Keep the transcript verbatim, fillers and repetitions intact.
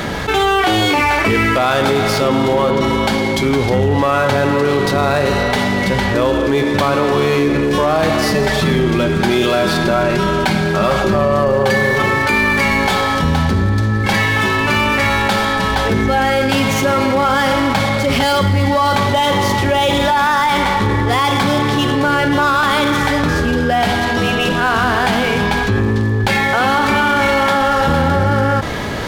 If I need someone to hold my hand real tight, to help me fight away the fright since you left me last night, uh-huh. If I need someone to help me walk that straight line that will keep my mind since you left me behind, uh-huh.